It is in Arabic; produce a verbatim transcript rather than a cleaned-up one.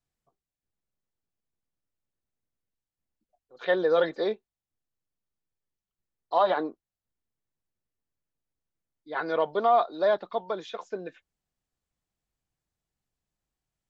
متخيل لدرجه ايه؟ اه يعني، يعني ربنا لا يتقبل الشخص اللي في